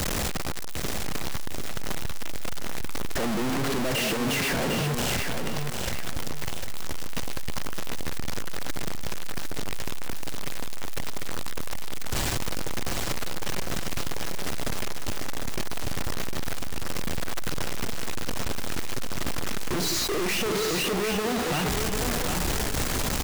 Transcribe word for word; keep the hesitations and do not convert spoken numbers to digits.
Também curto bastante, cara. Eu cheguei a voltar.